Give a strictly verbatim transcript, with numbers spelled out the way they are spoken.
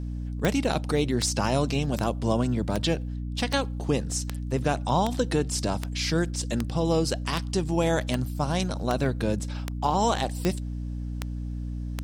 Ready to upgrade your style game without blowing your budget? Check out Quince. They've got all the good stuff, shirts and polos, activewear and fine leather goods, all at fifty